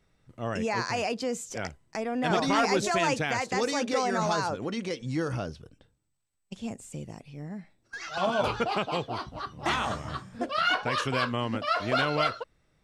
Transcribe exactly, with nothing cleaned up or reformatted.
All right. Yeah, okay. I, I just, yeah. I don't know. And the card I, was I feel fantastic. Like that, that's what do you like get your husband? Out. What do you get your husband? I can't say that here. Oh. Wow. Thanks for that moment. You know what?